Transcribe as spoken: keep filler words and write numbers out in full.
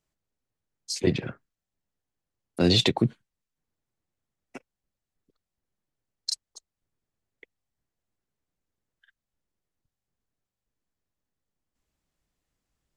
C'est déjà. Vas-y, je t'écoute.